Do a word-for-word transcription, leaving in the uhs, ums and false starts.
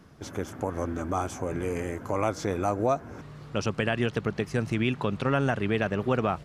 Es que es por donde más suele colarse el agua. Los operarios de Protección Civil controlan la ribera del Huerva.